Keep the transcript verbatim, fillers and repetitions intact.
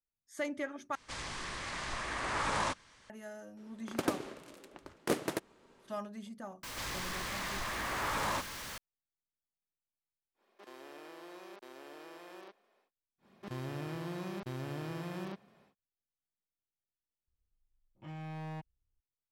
sem ter um espaço no digital. Só no digital.